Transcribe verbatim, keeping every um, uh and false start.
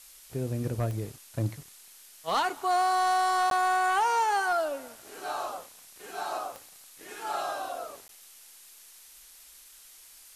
ഇത് ഭയങ്കര ഭാഗ്യമായി. Thank you.